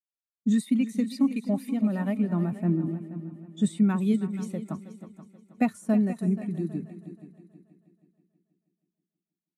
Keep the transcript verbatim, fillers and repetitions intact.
Je suis l'exception qui confirme la règle dans ma famille. Je suis mariée depuis sept ans. Personne n'a tenu plus de deux.